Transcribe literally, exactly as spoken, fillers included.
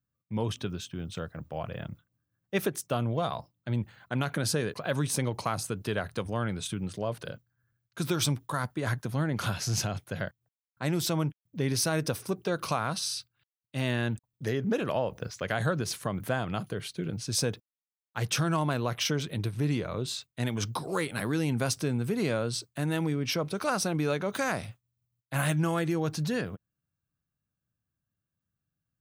most of the students are kind of bought in. If it's done well. I mean, I'm not going to say that every single class that did active learning, the students loved it. Because there's some crappy active learning classes out there. I knew someone, they decided to flip their class and they admitted all of this. Like I heard this from them, not their students. They said, I turned all my lectures into videos and it was great. And I really invested in the videos. And then we would show up to class and I'd be like, okay. And I had no idea what to do.